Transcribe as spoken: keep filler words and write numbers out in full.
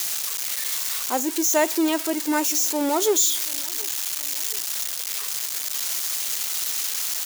А записать меня в парикмахерство можешь?